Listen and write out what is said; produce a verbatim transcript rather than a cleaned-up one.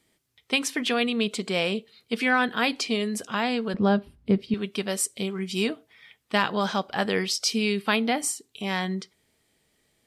Thanks for joining me today. If you're on iTunes, I would love if you would give us a review. That will help others to find us and